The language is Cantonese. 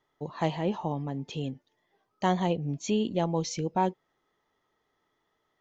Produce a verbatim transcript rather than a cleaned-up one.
係喺何文田，但係唔知有冇小巴